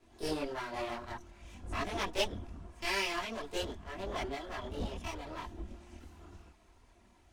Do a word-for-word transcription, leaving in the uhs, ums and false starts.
กินมาแล้วครับสอนให้มันกินใช่เอาให้มันกินเอาให้เหมือนนั้นหลังดีแค่นั้นแหละ